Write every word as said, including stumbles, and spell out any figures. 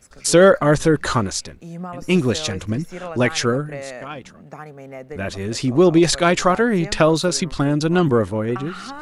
Sir Arthur Coniston, an English gentleman, lecturer and sky trotter. That is, he will be a sky trotter. He tells us he plans a number of voyages.